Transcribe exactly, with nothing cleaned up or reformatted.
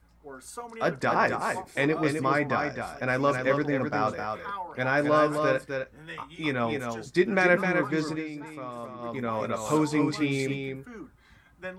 or so many other a dive, dive. and it was and my, it was my dive. dive, and I loved and I everything, everything about, about it. it. And I loved that, that you know, you know, didn't matter if you were visiting from, you know, an opposing team.